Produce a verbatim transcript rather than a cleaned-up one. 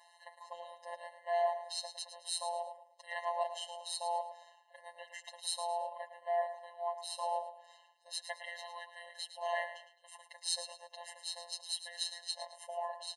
included in them the sensitive soul, the intellectual soul, and the nutritive soul are numerically one soul. This can easily be explained if we consider the differences of species and forms.